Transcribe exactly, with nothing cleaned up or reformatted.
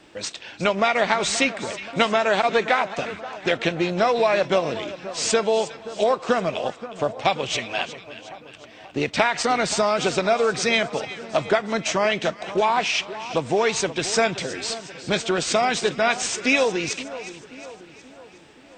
No matter how secret, no matter how they got them, there can be no liability, civil or criminal, for publishing them. The attacks on Assange is another example of government trying to quash the voice of dissenters. Mister Assange did not steal these